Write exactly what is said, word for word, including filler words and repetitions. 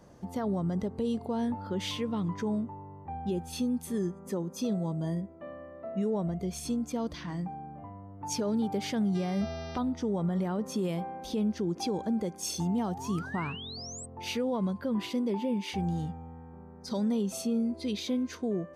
在我们的悲观和失望中，也亲自走近我们，与我们的心交谈。求你的圣言帮助我们了解天主救恩的奇妙计划，使我们更深地认识你，从内心最深处